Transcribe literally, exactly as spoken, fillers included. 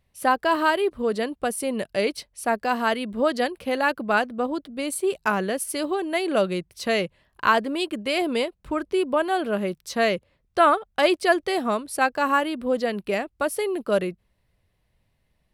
शाकाहारी भोजन पसिन्न अछि, शाकाहारी भोजन खयलाक बाद बहुत बेसी आलस सेहो नहि लगैत छै, आदमीक देहमे फुर्ती बनल रहैत छै तँ एहि चलते हम शाकाहारी भोजनकेँ पसिन्न करैत